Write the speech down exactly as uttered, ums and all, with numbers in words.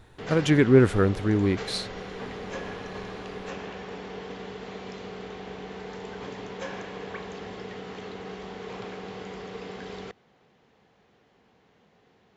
How did you get rid of her in three weeks?